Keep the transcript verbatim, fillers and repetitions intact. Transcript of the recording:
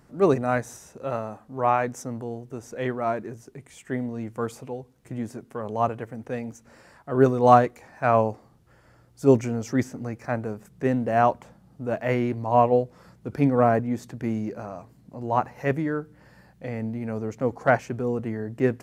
Really nice uh, ride cymbal. This A-Ride is extremely versatile. Could use it for a lot of different things. I really like how Zildjian has recently kind of thinned out the A model. The Ping-Ride used to be uh, a lot heavier, and you know there's no crashability or give